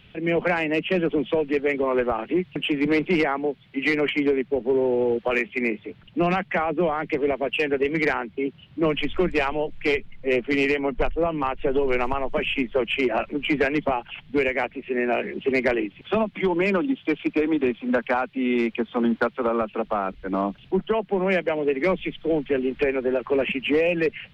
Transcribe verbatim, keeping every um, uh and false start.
L'armia ucraina eccetera sono soldi che vengono levati, non ci dimentichiamo il genocidio del popolo palestinese. Non a caso anche quella faccenda dei migranti, non ci scordiamo che eh, finiremo in Piazza Dalmazia dove una mano fascista uccise, uccise anni fa due ragazzi senegalesi. Sono più o meno gli stessi temi dei sindacati che sono in piazza dall'altra parte, no? Purtroppo noi abbiamo dei grossi scontri all'interno della con la C G I L.